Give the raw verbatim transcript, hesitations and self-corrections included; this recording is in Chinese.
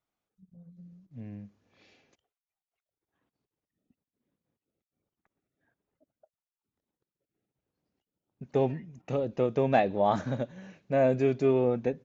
嗯，都都都都买光，那就就得